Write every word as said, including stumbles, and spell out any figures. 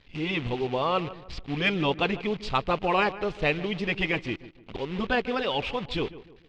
হে ভগবান, স্কুলের লকারে কেউ ছাতা পড়া একটা স্যান্ডউইচ রেখে গেছে। গন্ধটা একেবারে অসহ্য।